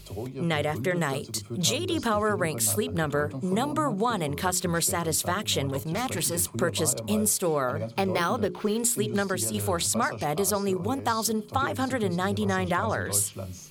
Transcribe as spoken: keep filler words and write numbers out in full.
Night after night, J D Power ranks Sleep Number number one in customer satisfaction with mattresses purchased in-store. And now the Queen Sleep Number C four Smart Bed is only one thousand five hundred ninety-nine dollars.